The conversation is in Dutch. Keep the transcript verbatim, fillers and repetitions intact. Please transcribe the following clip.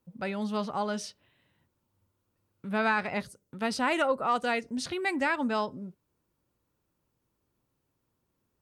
Bij ons was alles... Wij waren echt... Wij zeiden ook altijd... Misschien ben ik daarom wel...